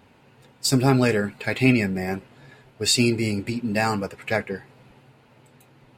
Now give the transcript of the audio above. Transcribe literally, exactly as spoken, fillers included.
Sometime later, Titanium Man was seen being beaten down by the Protector.